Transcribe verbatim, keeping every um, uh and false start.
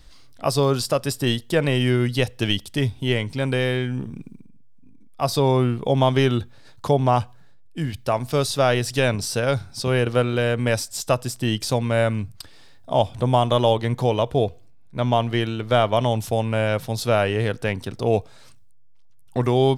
Alltså statistiken är ju jätteviktig egentligen. Det är, alltså om man vill komma utanför Sveriges gränser så är det väl mest statistik som ja, de andra lagen kollar på när man vill värva någon från, från Sverige helt enkelt. Och, och då